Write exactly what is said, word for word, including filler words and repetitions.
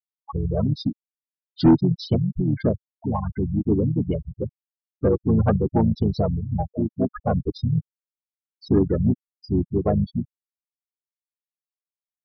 很凉气。只见墙壁上挂着一个人的眼睛，在昏暗的光线下模模糊糊看不清。此人四肢弯曲，